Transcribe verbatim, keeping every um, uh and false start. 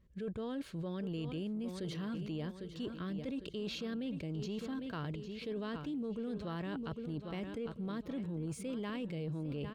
Rudolf von Leyden ने सुझाव दिया कि आंतरिक एशिया में गंजीफा कार्ड शुरुआती मुगलों द्वारा अपनी पैतृक मातृभूमि से लाए गए होंगे।